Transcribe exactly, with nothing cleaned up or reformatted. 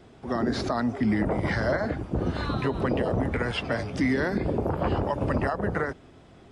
अफगानिस्तान की लेडी है जो पंजाबी ड्रेस पहनती है और पंजाबी ड्रेस